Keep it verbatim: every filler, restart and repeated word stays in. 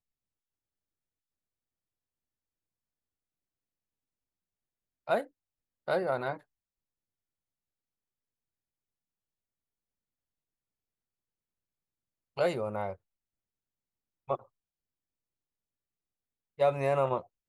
اي، ايوه انا عارف. ايوه انا عارف. ما- يا ابني انا ما